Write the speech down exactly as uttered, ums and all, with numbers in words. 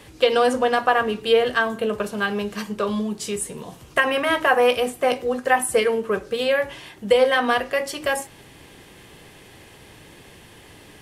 que no es buena para mi piel, aunque en lo personal me encantó muchísimo. También me acabé este Ultra Serum Repair de la marca, chicas.